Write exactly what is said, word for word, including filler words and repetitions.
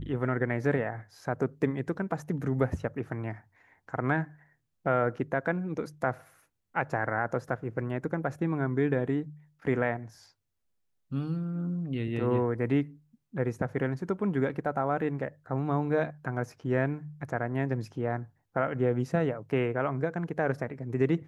event organizer ya, satu tim itu kan pasti berubah setiap eventnya. Karena uh, kita kan untuk staff acara atau staff eventnya itu kan pasti mengambil dari freelance. Hmm, iya iya iya. Tuh, jadi dari staff freelance itu pun juga kita tawarin kayak kamu mau nggak tanggal sekian acaranya jam sekian. Kalau dia bisa ya oke, kalau enggak kan kita harus cari ganti. Jadi